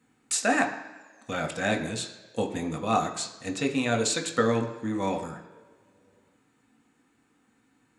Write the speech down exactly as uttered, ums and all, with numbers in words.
"What's that?" laughed Agnes, opening the box and taking out a six-barreled revolver.